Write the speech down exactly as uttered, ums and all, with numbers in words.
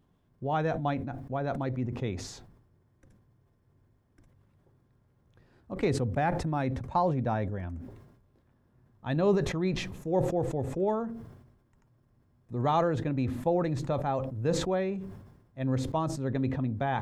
why that might not, why that might be the case. Okay, so back to my topology diagram. I know that to reach four four four four, the router is going to be forwarding stuff out this way, and responses are going to be coming back